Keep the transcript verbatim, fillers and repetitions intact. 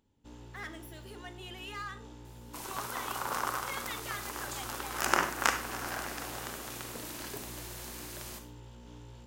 อ่านหนังสือพิมพ์วันนี้หรือยังรู้ไหมเรื่องนั้นการเป็นข่าวใหญ่แล้ว